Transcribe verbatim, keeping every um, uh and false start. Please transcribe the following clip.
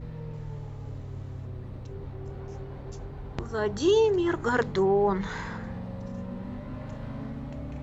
Владимир Гордон.